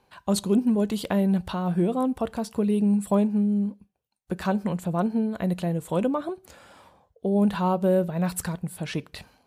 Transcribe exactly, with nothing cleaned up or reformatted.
Aus Gründen wollte ich ein paar Hörern, Podcast-Kollegen, Freunden, Bekannten und Verwandten eine kleine Freude machen und habe Weihnachtskarten verschickt.